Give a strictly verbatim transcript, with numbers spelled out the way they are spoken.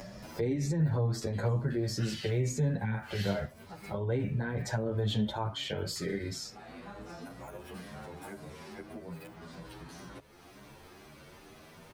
Baisden hosts and co-produces Baisden After Dark, a late-night television talk show series.